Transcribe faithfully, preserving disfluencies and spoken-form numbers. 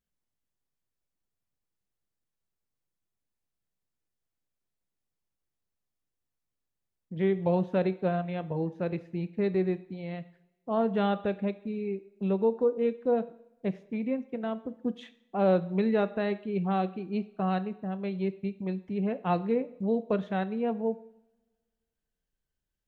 जी, बहुत सारी कहानियां बहुत सारी सीखें दे देती हैं। और जहाँ तक है कि लोगों को एक एक्सपीरियंस के नाम पर कुछ अ, मिल जाता है कि हाँ, कि इस कहानी से हमें ये सीख मिलती है, आगे वो परेशानी या वो